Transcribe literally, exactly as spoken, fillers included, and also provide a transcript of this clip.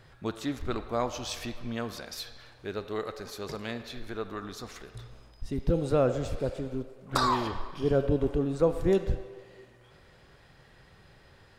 motivo pelo qual justifico minha ausência. Vereador, atenciosamente, vereador Luiz Alfredo. Aceitamos a justificativa do, do vereador doutor Luiz Alfredo.